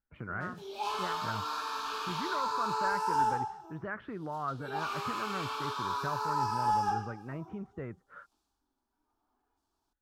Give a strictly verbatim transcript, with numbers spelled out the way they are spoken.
right? Yeah. yeah. Did you know a fun fact, everybody? There's actually laws, and I, I can't remember how many states it is. California is one of them. There's like nineteen states